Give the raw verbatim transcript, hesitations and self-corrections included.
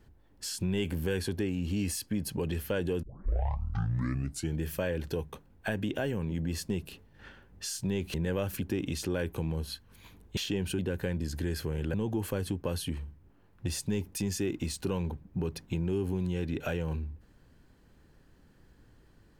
Snake vex so he he spits, but the fire just anything. The fire talk. I be iron, you be snake. Snake he never fitted his light commerce. Shame so that kind of disgrace for him. Like, no go fight to pass you. The snake thing say he's strong, but he no even near the iron.